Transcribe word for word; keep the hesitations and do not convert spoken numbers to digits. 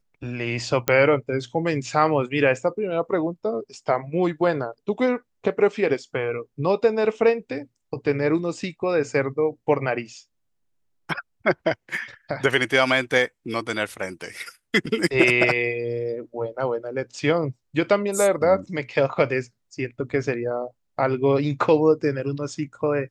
Listo, Pedro. Entonces comenzamos. Mira, esta primera pregunta está muy buena. ¿Tú qué, qué prefieres, Pedro? ¿No tener frente o tener un hocico de cerdo por nariz? Definitivamente no tener frente. Eh, buena, buena elección. Yo también, la verdad, Sí. me quedo con eso. Siento que sería algo incómodo tener un hocico de,